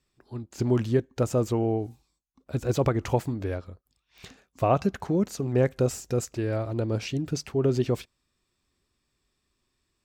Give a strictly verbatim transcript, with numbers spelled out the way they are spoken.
und simuliert, dass er so, als, als ob er getroffen wäre. Wartet kurz und merkt, dass, dass der an der Maschinenpistole sich auf